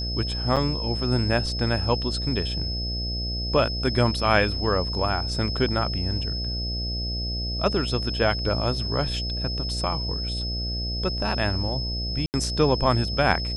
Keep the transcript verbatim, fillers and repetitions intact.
which hung over the nest in a helpless condition, but the Gump's eyes were of glass and could not be injured. Others of the jackdaws rushed at the sawhorse, but that animal, being still upon his back,